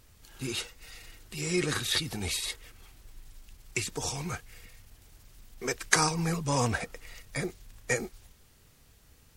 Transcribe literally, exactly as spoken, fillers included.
Die, die hele geschiedenis is begonnen met Karl Milborn en, en